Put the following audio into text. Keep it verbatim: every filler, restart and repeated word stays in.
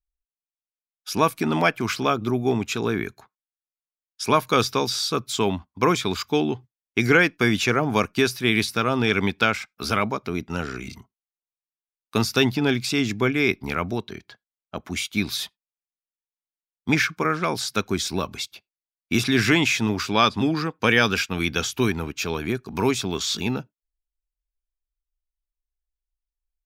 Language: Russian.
Славкина мать ушла к другому человеку. Славка остался с отцом, бросил школу, играет по вечерам в оркестре ресторана «Эрмитаж», зарабатывает на жизнь. Константин Алексеевич болеет, не работает, опустился. Миша поражался такой слабости. Если женщина ушла от мужа, порядочного и достойного человека, бросила сына,